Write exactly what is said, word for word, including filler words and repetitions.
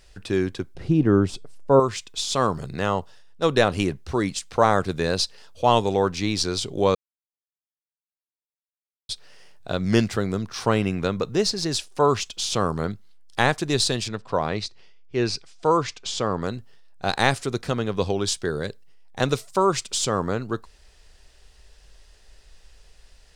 to, to Peter's first sermon. Now, no doubt he had preached prior to this while the Lord Jesus was uh, mentoring them, training them, but this is his first sermon after the ascension of Christ, his first sermon uh, after the coming of the Holy Spirit, and the first sermon